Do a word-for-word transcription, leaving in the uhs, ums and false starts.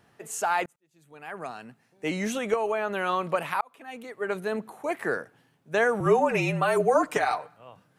side stitches when I run. They usually go away on their own, but how can I get rid of them quicker? They're ruining my workout.